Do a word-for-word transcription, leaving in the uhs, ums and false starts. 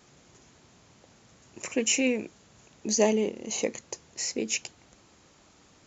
включи в зале эффект свечки